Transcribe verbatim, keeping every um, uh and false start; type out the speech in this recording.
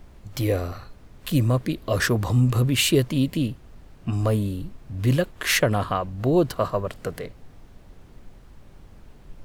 अद्य किमपि अशुभं भविष्यतीति मयि विलक्षणः बोधः वर्तते।